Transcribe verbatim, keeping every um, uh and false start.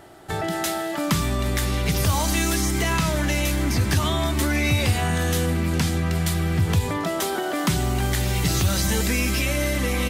It's all new, astounding to comprehend. It's just the beginning.